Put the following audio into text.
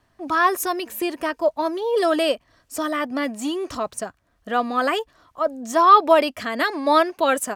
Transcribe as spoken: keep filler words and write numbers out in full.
Balsamic सिरकाको अमिलोले सलादमा जिङ थप्छ र मलाई अझ बढी खान मन पर्छ।